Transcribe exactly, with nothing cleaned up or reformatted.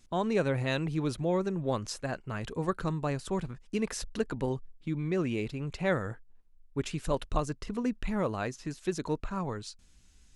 On the other hand, he was more than once that night overcome by a sort of inexplicable, humiliating terror, which he felt positively paralyzed his physical powers.